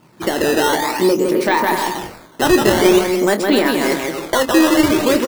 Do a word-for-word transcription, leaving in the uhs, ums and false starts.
Dot dot dot. Niggas are trash. Got a good thing. Let's be honest.